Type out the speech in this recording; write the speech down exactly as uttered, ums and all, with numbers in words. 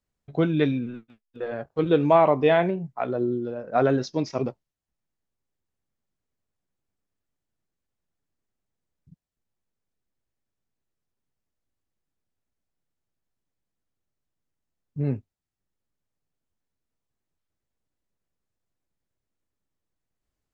كل ال... كل المعرض يعني على ال... على السبونسر ده. مم.